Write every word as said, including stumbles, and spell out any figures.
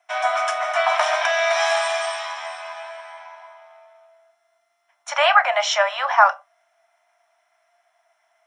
Today we're going to show you how